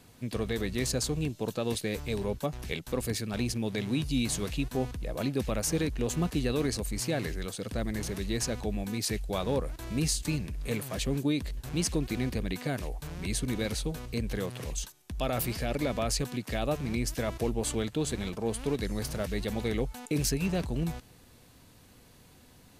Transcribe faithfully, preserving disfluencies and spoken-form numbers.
Centro de belleza son importados de Europa. El profesionalismo de Luigi y su equipo le ha valido para ser los maquilladores oficiales de los certámenes de belleza como Miss Ecuador, Miss Teen, el Fashion Week, Miss Continente Americano, Miss Universo, entre otros. Para fijar la base aplicada, administra polvos sueltos en el rostro de nuestra bella modelo, enseguida con un